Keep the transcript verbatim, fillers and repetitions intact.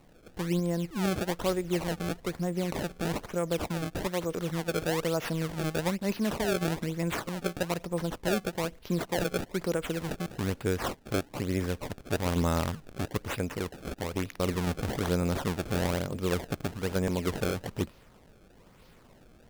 powinien mieć jakąkolwiek wiedzę na temat tych największych państw, które obecnie prowadzą różnego rodzaju relacje międzynarodowe. No i Chiny są jednym z nich, więc to warto poznać politykę chińską, ale też kulturę przede wszystkim. Chiny to jest cywilizacja, która ma kilka tysięcy lat historii. Bardzo mi proszę, że na naszym wydziale odbywać takie wydarzenia mogę sobie kupić